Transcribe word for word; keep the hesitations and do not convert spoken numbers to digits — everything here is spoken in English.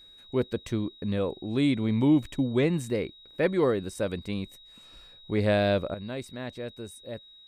with the two nil lead. We move to Wednesday, February the seventeenth. We have a nice match at this at